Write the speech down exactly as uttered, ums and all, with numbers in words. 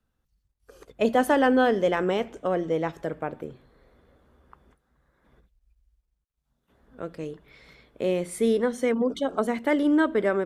¿Estás hablando del de la Met o el del After Party? Ok. Eh, sí, no sé, mucho. O sea, está lindo, pero me